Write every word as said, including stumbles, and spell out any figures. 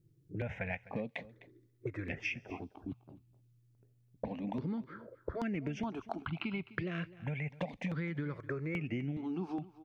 l'œuf à la coque et de la chypre cuite. Pour nos gourmands, point n'est besoin de compliquer les plats, de les torturer, de leur donner des noms nouveaux.